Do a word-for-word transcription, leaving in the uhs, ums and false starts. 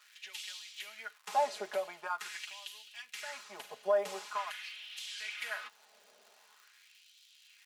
Joe Kelly Junior, thanks for coming down to the car room, and thank you for playing with cars. Take care.